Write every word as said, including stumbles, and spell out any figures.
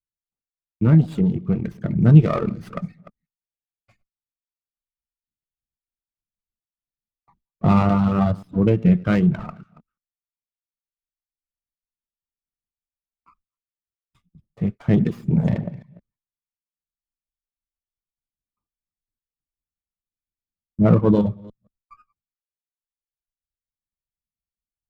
何しに行くんですかね。何があるんですかね。ああ、それでかいな。でかいですね。なるほど。